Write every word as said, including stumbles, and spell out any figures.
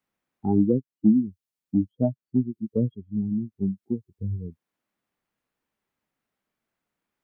En yacht ski, une chartre sans équipage est généralement pour une courte période.